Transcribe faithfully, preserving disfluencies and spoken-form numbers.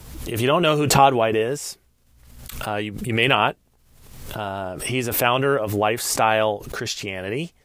if you don't know who Todd White is, uh, you, you may not. Uh, he's a founder of Lifestyle Christianity.